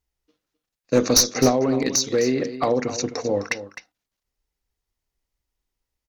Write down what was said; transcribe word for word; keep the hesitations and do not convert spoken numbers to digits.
that was ploughing its way out of the port.